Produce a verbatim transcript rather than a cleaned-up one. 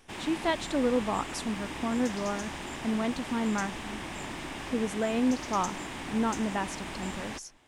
She fetched a little box from her corner drawer and went to find Martha, who was laying the cloth and not in the best of tempers.